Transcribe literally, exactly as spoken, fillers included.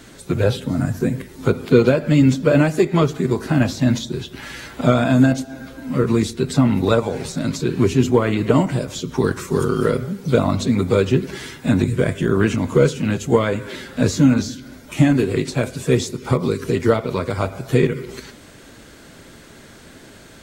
It's the best one, I think. But uh, that means, and I think most people kind of sense this, uh, and that's, or at least at some level sense it, which is why you don't have support for uh, balancing the budget. And to get back to your original question, it's why as soon as candidates have to face the public, they drop it like a hot potato.